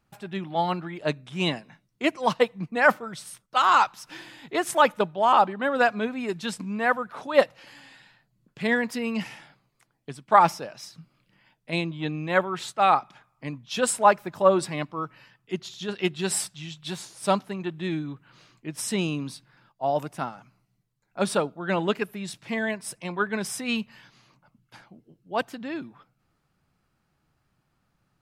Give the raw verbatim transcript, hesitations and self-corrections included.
to do laundry again. It like never stops. It's like The Blob. You remember that movie? It just never quit. Parenting is a process, and you never stop. And just like the clothes hamper, it's just it just just something to do, it seems, all the time. Oh, so we're going to look at these parents, and we're going to see what to do.